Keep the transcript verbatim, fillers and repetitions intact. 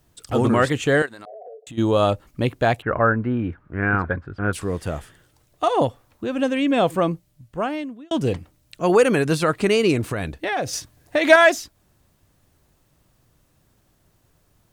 of owners. The market share, and then to uh, make back your R and D yeah, expenses. That's real tough. Oh, we have another email from Brian Wielden. Oh, wait a minute. This is our Canadian friend. Yes. Hey, guys.